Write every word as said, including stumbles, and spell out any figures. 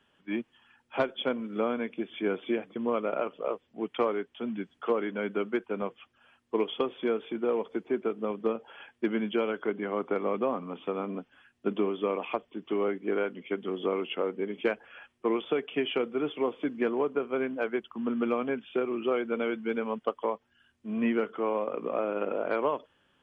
دی هرچند لایەنێکی سیاسی احتمالە ئەف ئەف وتاری توندی کاری نایدا بێتە ناو پرۆسە سیاسیدا وەختی تێتە ناودا دەبینی جارێکە دی هاتە لادان مثلا دو هزار و هەفت تو گەرانی کە دو هزار و چواردە کە پرۆسە کێشە درست ڕاستی گەلوە دەڤەرین ئەوێت کو ململانێ سەر و جای دەنەوێت بێنێ منطقە نیوەکە عێراق